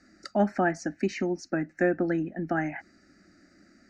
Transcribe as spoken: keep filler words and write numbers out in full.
Office officials both verbally and via